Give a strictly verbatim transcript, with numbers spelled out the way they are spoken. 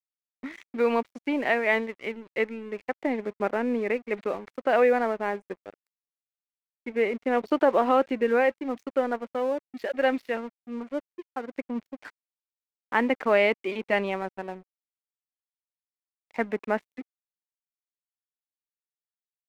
بيبقوا مبسوطين أوي، يعني ال ال الكابتن اللي بتمرّني رِجل بتبقى مبسوطة أوي وأنا باتعذّب برضه. أنتِ ب أنتِ مبسوطة بأهاتي دلوقتي، مبسوطة وأنا باصوّر، مش قادرة أمشي أهو، انبسطتِ؟ حضرتِك مبسوطة؟ عندِك هوايات إيه تانية مثلًا؟ بتحبّي تمثّل؟